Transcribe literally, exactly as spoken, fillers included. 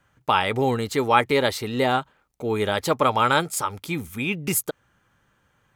पांयभोंवडेचे वाटेर आशिल्ल्या कोयराच्या प्रमाणांत सामकी वीट दिसता.